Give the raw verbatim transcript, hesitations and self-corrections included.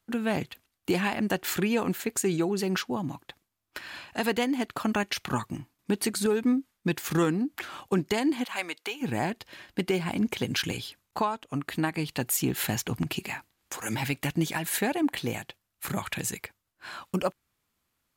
de Welt. Die ha ihm dat frie und fixe Jo seng Schur mogt. Aber dann het Konrad sprocken, mit sich Sülben, mit Frünn, und dann het hei mit de red, mit de hei in Clinch leg. Kort und knackig dat Ziel fest ob'n Kicker. Warum hab ich dat nicht all für dem klärt? Frocht er sich. Und ob